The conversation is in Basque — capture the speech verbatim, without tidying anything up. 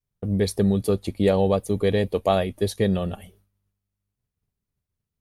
Beste multzo txikiago batzuk ere topa daitezke nonahi.